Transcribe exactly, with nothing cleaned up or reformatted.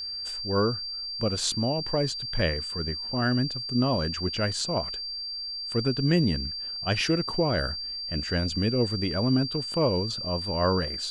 were but a small price to pay for the acquirement of the knowledge which I sought. For the dominion I should acquire and transmit over the elemental foes of our race.